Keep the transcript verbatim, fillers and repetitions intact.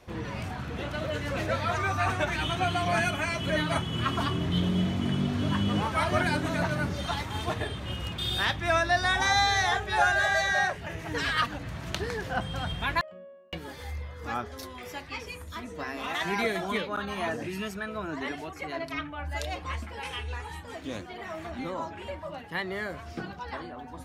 happy होले लाडे happy होले video के पनि यार बिजनेसम्यान को भन्दा धेरै बच्छ यार के लो खाने